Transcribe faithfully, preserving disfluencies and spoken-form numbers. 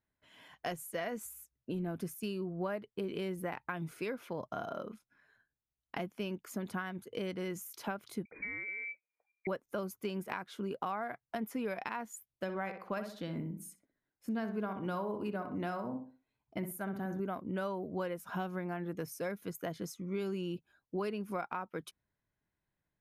assess, you know, to see what it is that I'm fearful of. I think sometimes it is tough to what those things actually are until you're asked the right questions. Sometimes we don't know what we don't know. And sometimes we don't know what is hovering under the surface that's just really waiting for an opportunity.